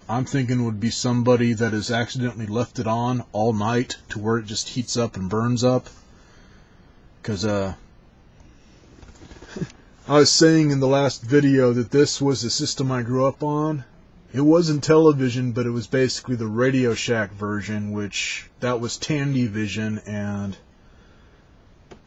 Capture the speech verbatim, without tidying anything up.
I'm thinking it would be somebody that has accidentally left it on all night to where it just heats up and burns up. Because, uh, I was saying in the last video that this was the system I grew up on. It wasn't television, but it was basically the Radio Shack version, which that was Tandy Vision, and